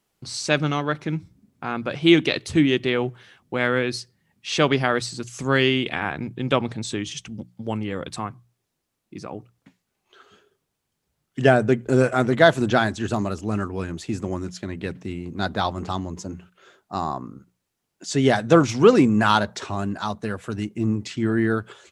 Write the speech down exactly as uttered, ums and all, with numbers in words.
seven, I reckon. Um, but he'll get a two-year deal, whereas Shelby Harris is a three, and Ndamukong Suh is just one year at a time. He's old. Yeah, the the, uh, the guy for the Giants you're talking about is Leonard Williams. He's the one that's going to get the, not Dalvin Tomlinson. Um, so, yeah, there's really not a ton out there for the interior.